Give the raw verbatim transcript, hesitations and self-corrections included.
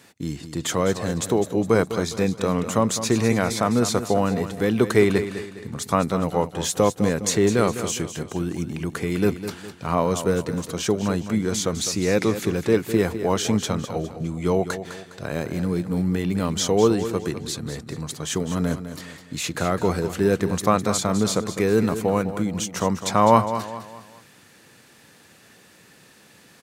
I Detroit havde en stor gruppe af præsident Donald Trumps tilhængere samlet sig foran et valglokale. Demonstranterne råbte stop med at tælle og forsøgte at bryde ind i lokalet. Der har også været demonstrationer i byer som Seattle, Philadelphia, Washington og New York. Der er endnu ikke nogen meldinger om såret i forbindelse med demonstrationerne. I Chicago havde flere demonstranter samlet sig på gaden og foran byens Trump Tower.